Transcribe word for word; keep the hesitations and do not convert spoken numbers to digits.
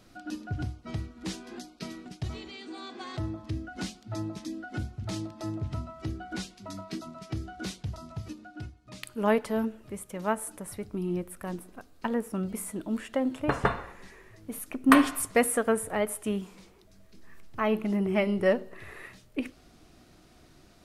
Leute, wisst ihr was? Das wird mir jetzt ganz alles so ein bisschen umständlich. Es gibt nichts Besseres als die eigenen Hände. Ich